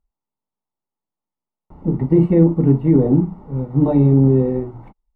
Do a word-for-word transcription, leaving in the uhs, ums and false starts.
Gdy się urodziłem, w moim